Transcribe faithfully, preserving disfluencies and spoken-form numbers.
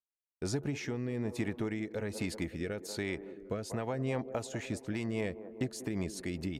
запрещенные на территории Российской Федерации по основаниям осуществления экстремистской деятельности.